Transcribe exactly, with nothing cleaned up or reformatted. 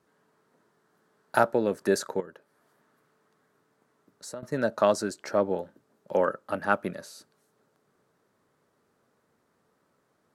Apple of discord. Something that causes trouble or unhappiness.